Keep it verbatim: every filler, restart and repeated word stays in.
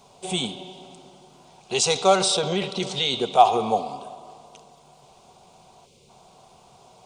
Les écoles se multiplient de par le monde.